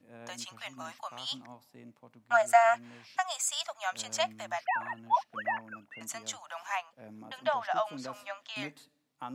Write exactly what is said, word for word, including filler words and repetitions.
tới chính quyền mới của Mỹ. Ngoài ra, các nghị sĩ thuộc nhóm chuyên trách về bản dân chủ đồng hành, đứng đầu là ông Song Yong Kia,